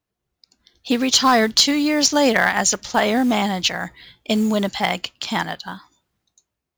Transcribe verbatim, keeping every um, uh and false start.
He retired two years later as a player-manager in Winnipeg, Canada.